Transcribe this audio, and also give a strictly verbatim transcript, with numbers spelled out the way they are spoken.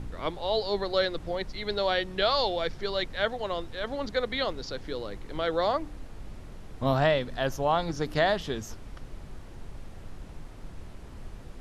I'm all overlaying the points, even though I know I feel like everyone on everyone's gonna be on this. I feel like. Am I wrong? Well, hey, as long as it cashes.